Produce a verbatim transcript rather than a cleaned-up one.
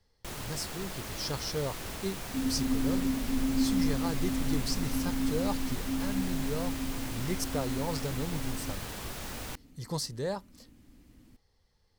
Maslow, qui était chercheur et psychologue, suggéra d'étudier aussi les facteurs qui améliorent l'expérience d'un homme ou d'une femme. Il considère